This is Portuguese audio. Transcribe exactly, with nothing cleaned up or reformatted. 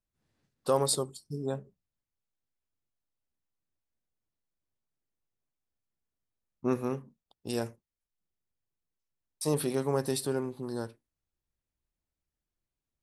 Toma só precisa. Uhum. Yeah. Sim, fica com uma textura muito melhor.